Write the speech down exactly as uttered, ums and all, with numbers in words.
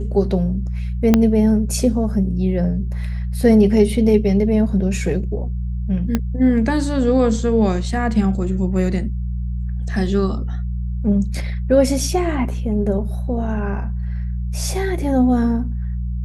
过冬，因为那边气候很宜人，所以你可以去那边，那边有很多水果。嗯，嗯，但是如果是我夏天回去，会不会有点太热了？嗯，如果是夏天的话，夏天的话。